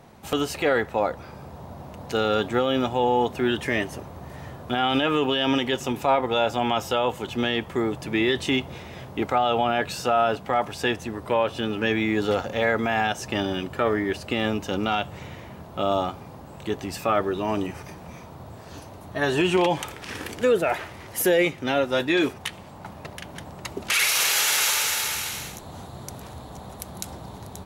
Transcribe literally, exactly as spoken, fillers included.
For the scary part, the drilling the hole through the transom. Now inevitably I'm going to get some fiberglass on myself, which may prove to be itchy. You probably want to exercise proper safety precautions, maybe use an air mask and cover your skin to not uh, get these fibers on you. As usual, do as I say, not as I do.